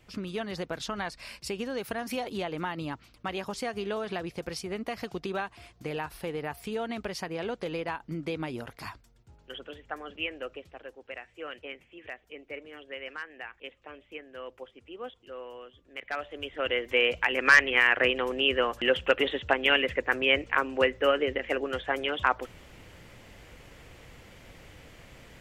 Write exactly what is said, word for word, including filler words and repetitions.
millones de personas, seguido de Francia y Alemania. María José Aguiló es la vicepresidenta ejecutiva de la Federación Empresarial Hotelera de Mallorca. Nosotros estamos viendo que esta recuperación en cifras en términos de demanda están siendo positivos. Los mercados emisores de Alemania, Reino Unido, los propios españoles que también han vuelto desde hace algunos años a